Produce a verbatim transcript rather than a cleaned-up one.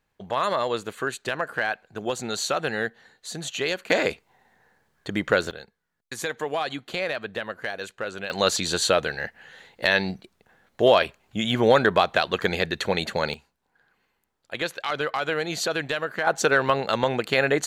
Obama was the first Democrat that wasn't a Southerner since J F K to be president. They said for a while, you can't have a Democrat as president unless he's a Southerner. And boy, you even wonder about that looking ahead to twenty twenty. I guess, are there are there any Southern Democrats that are among among the candidates?